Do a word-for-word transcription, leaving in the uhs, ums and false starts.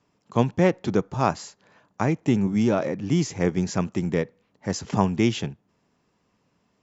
Compared to the past, I think we are at least having something that has a foundation.